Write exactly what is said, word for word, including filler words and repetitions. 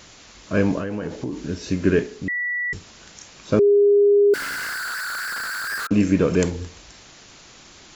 I, I might put a cigarette. Some live without them.